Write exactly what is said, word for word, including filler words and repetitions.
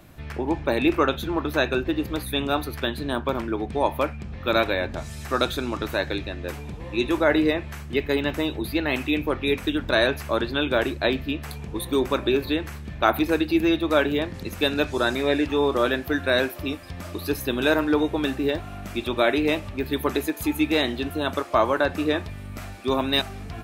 और वो पहली प्रोडक्शन मोटरसाइकिल थी जिसमें स्विंग आर्म सस्पेंशन यहाँ पर हम लोगों को ऑफर करा गया था प्रोडक्शन मोटरसाइकिल के अंदर। ये जो गाड़ी है ये कहीं ना कहीं उसी नाइनटीन फोर्टी एट की जो ट्रायल्स ओरिजिनल गाड़ी आई थी उसके ऊपर बेस्ड है। काफ़ी सारी चीज़ें ये जो गाड़ी है इसके अंदर पुरानी वाली जो रॉयल एनफील्ड ट्रायल्स थी उससे सिमिलर हम लोगों को मिलती है। ये जो गाड़ी है ये थ्री फोर्टी सिक्स सीसी के इंजन से यहाँ पर पावर्ड आती है। जो हमने